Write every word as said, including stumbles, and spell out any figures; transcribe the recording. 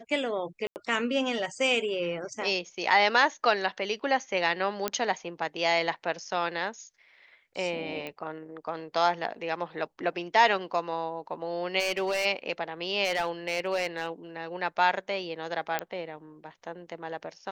que lo, que lo cambien en la serie, o sea, Y sí, además con las películas se ganó mucho la simpatía de las personas, sí, eh, con, con todas las, digamos, lo, lo pintaron como, como un héroe, eh, para mí era un héroe en, al- en alguna parte y en otra parte era un bastante mala persona.